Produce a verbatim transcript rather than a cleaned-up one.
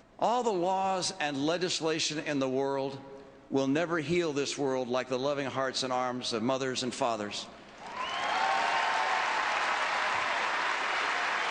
All the laws and legislation in the world will never heal this world like the loving hearts and arms of mothers and fathers.